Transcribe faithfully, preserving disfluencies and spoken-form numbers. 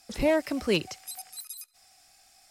Repair complete.